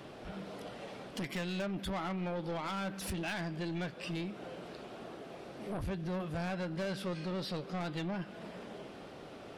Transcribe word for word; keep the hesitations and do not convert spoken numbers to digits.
تكلمت عن موضوعات في العهد المكي، وفي هذا الدرس والدروس القادمة